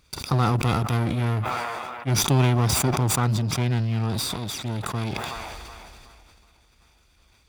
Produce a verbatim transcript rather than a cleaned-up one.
a little bit about your your story with football fans in training. You know, it's it's really quite